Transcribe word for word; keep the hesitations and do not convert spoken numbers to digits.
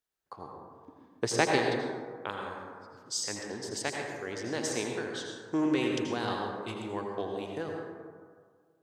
The second uh, sentence, the second phrase in that same verse, who may dwell in your holy hill?